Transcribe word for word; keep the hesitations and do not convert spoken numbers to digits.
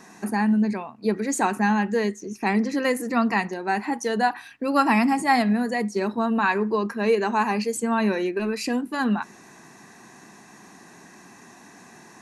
三的那种，也不是小三了，对，反正就是类似这种感觉吧。他觉得如果反正他现在也没有在结婚嘛，如果可以的话，还是希望有一个身份嘛。